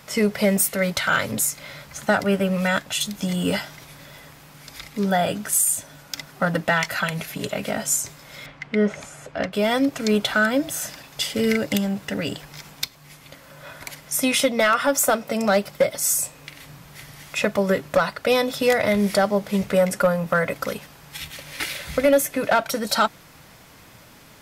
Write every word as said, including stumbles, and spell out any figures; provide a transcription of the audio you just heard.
two pins three times, so that way they match the legs, or the back hind feet, I guess. This again three times, two and three. So you should now have something like this. Triple loop black band here and double pink bands going vertically. We're going to scoot up to the top.